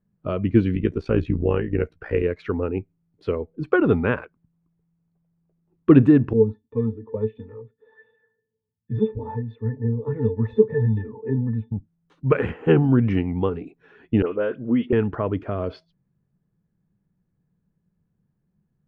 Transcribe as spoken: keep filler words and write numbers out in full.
uh, because if you get the size you want, you're going to have to pay extra money. So it's better than that. But it did pose, pose the question of, is this wise right now? I don't know. We're still kind of new, and we're just hemorrhaging money. You know, that weekend probably cost